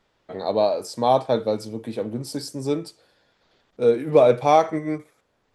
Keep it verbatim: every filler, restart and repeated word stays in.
Aber smart halt, weil sie wirklich am günstigsten sind. Äh, überall parken.